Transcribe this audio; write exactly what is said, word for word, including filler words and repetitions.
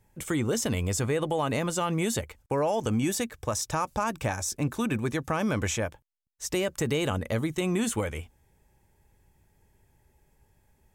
Ad-free listening is available on Amazon Music for all the music plus top podcasts included with your Prime membership. Stay up to date on everything newsworthy